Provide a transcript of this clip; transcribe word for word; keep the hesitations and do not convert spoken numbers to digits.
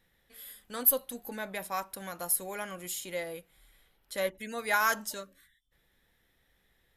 Non so tu come abbia fatto, ma da sola non riuscirei. Cioè, il primo viaggio.